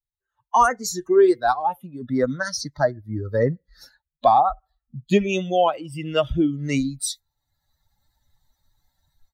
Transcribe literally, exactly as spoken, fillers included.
I disagree with that. I think it would be a massive pay-per-view event, but Dillian Whyte is in the Who needs